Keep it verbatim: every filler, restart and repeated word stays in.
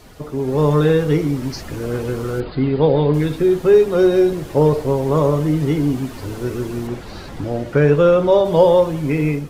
Courant les risques, la tyrannie suprême transforme la visite. Mon père m'a marié.